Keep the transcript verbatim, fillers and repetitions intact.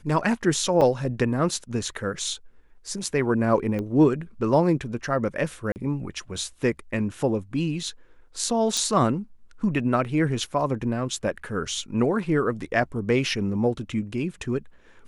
Now after Saul had denounced this curse, since they were now in a wood belonging to the tribe of Ephraim, which was thick and full of bees, Saul's son, who did not hear his father denounce that curse, nor hear of the approbation the multitude gave to it,